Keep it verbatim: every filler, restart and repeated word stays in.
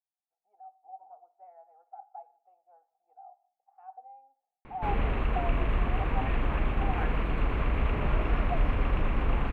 you know, Voldemort was there and they were trying to fight and things are, you know, happening. Um,